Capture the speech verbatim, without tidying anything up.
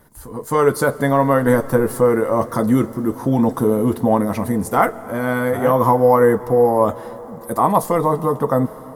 förutsättningar och möjligheter för ökad djurproduktion och utmaningar som finns där. Jag har varit på ett annat företag klockan